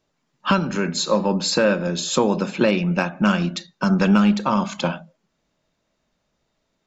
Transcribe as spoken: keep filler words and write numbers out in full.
Hundreds of observers saw the flame that night and the night after.